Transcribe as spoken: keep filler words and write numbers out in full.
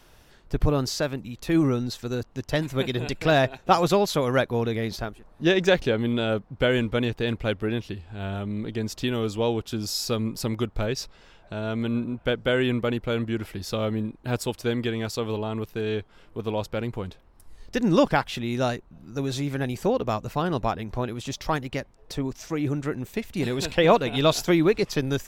to put on seventy-two runs for the, the tenth wicket and declare. That was also a record against Hampshire. Yeah, exactly. I mean, uh, Barry and Bunny at the end played brilliantly um, against Tino as well, which is some, some good pace. Um, and ba- Barry and Bunny played them beautifully. So, I mean, hats off to them getting us over the line with their with the last batting point. Didn't look actually like there was even any thought about the final batting point. It was just trying to get to three hundred fifty, and it was chaotic. You lost three wickets in the